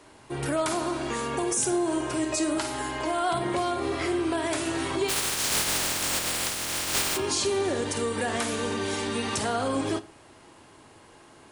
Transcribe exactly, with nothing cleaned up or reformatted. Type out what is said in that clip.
เพราะต้องสู้เพื่อจุดความหวังขึ้นใหม่ยิ่งเชื่อเท่าไรยิ่งเท่ากับ